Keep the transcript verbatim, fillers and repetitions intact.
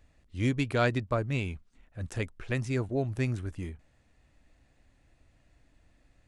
You be guided by me, and take plenty of warm things with you.